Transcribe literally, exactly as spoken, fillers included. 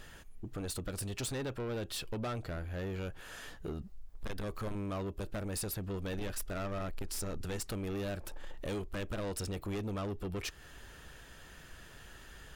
úplne sto percent. Čo sa nedá povedať o bankách, hej, že pred rokom alebo pred pár mesiacmi bol v médiách správa, keď sa dvesto miliárd eur prepravilo cez nejakú jednu malú pobočku